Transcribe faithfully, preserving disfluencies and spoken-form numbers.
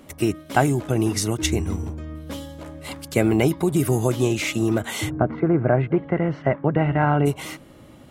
svědky tajuplných zločinů. K těm nejpodivuhodnějším patřily vraždy, které se odehrály